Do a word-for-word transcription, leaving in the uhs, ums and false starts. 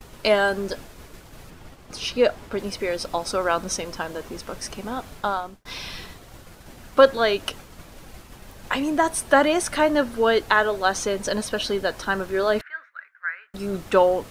and she got Britney Spears also around the same time that these books came out. Um, but like, I mean, that's that is kind of what adolescence, and especially that time of your life, feels like, right? You don't